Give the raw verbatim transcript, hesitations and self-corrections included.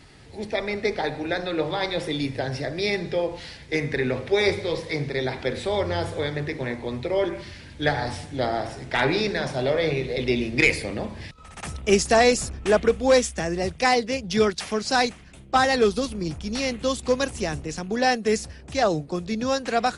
Justamente calculando los baños, el distanciamiento entre los puestos, entre las personas, obviamente con el control, las, las cabinas a la hora del, del ingreso, ¿no? Esta es la propuesta del alcalde George Forsyth para los dos mil quinientos comerciantes ambulantes que aún continúan trabajando.